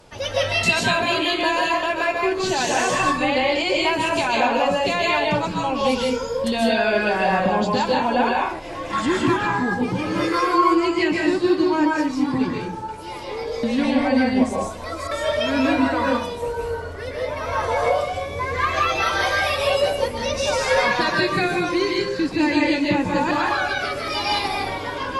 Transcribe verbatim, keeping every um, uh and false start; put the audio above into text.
Ma coach, elle et Lasca. Alors Lasca est en train de manger la branche d'arbre là. Juste pour. On est bien sûr de droite, s'il vous plaît. Et on va les voir. Le même blanc. Ça fait comme vite, parce que ça, il n'y a pas ça.